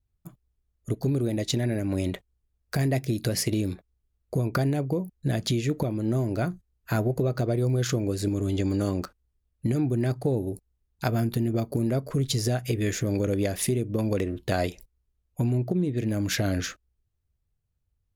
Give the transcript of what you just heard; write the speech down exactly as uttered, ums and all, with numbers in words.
rukumi rwenda kinaana na mwenda kandi akaitwa siriimu, kwonka nabwo nakiijukwa munonga ahabw'okuba akaba ari omweshongozi murungi munonga. N'omu bunaku obu abantu nibakunda kuhurikiza ebyeshongoro bya Philip Bongole Lutaaya. Omu nkumi ibiri na mushanju